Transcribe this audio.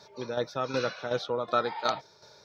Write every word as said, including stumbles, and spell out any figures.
विधायक साहब ने रखा है सोलह तारीख का